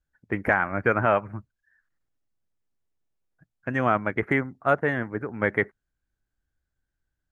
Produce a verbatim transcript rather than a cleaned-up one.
tình cảm là cho nó hợp. Thế nhưng mà mấy cái phim ơ thế ví dụ mấy cái